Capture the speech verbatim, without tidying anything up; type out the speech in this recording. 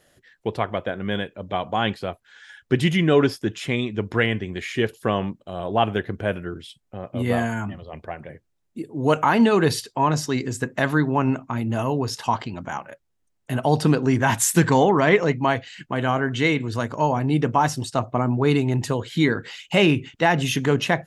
we'll talk about that in a minute about buying stuff. But did you notice the change, the branding, the shift from uh, a lot of their competitors uh, about yeah. Amazon Prime Day? What I noticed, honestly, is that everyone I know was talking about it. And ultimately, that's the goal, right? Like my my daughter Jade was like, oh, I need to buy some stuff, but I'm waiting until here. Hey, Dad, you should go check